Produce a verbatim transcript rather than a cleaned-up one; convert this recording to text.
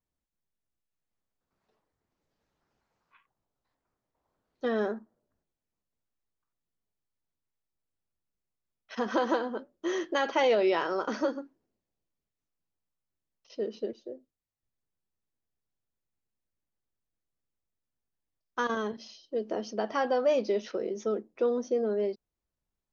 嗯，那太有缘了。是是是。啊，是的，是的，它的位置处于中中心的位置。